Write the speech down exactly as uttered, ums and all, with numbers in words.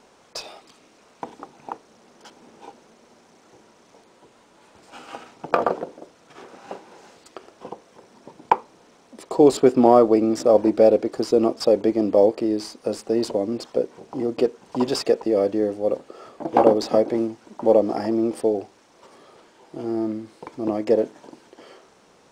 Of course with my wings I'll be better because they're not so big and bulky as, as these ones, but you'll get you just get the idea of what, what I was hoping, what I'm aiming for um, when I get it